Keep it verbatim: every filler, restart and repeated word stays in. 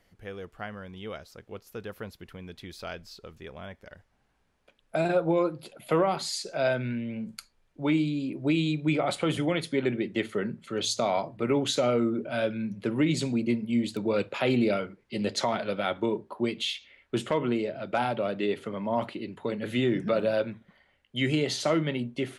paleo primer in the U S? Like, what's the difference between the two sides of the Atlantic there? Uh, well, for us, um, we, we, we, I suppose we wanted to be a little bit different for a start, but also um, the reason we didn't use the word paleo in the title of our book, which was probably a bad idea from a marketing point of view, but um, you hear so many different